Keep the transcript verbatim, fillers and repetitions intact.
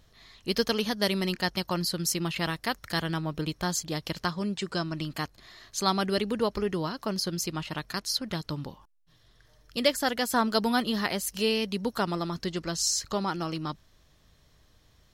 Itu terlihat dari meningkatnya konsumsi masyarakat karena mobilitas di akhir tahun juga meningkat. Selama dua ribu dua puluh dua, konsumsi masyarakat sudah tumbuh. Indeks harga saham gabungan I H S G dibuka melemah tujuh belas koma nol lima